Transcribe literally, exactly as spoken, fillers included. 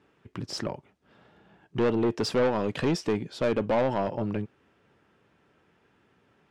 slag. Blir det lite svårare kristid så är det bara om den